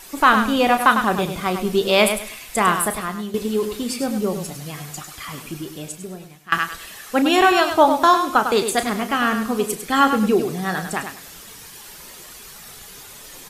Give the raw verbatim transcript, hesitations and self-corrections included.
ผู้ฟังที่รับฟังข่าวเด่นไทย พี บี เอส จากสถานีวิทยุที่เชื่อมโยงสัญญาณจากไทย พี บี เอส ด้วยนะคะวันนี้เรายังคงต้องเกาะติดสถานการณ์โควิด สิบเก้า กันอยู่นะคะหลังจาก